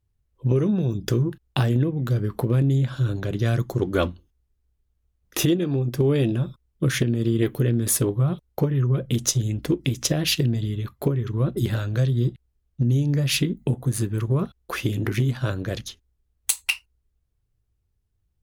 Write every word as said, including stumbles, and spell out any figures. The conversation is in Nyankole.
Buri muntu aine obugabe kuba n'ihanga ry'arikurugamu. Tihaine muntu weena oshemereire kuremesibwa kukorerwa ekintu ekyashemereire kukorerwa ihanga rye ningashi okuzibirwa kuhindura ihanga rye.